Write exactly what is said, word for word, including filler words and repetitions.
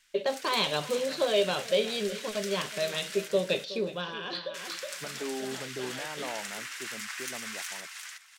แต่แปลกอะเพิ่งเคยแบบได้ยินคนอยากไปเม็กซิโกกับคิวบา มันดูมันดูน่าลองนะคือมันคิดแล้วมันอยากลองแบบ